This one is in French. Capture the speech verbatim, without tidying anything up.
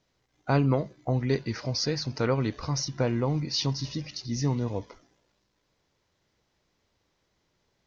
Allemand, anglais et français sont alors les principales langues scientifiques utilisées en Europe.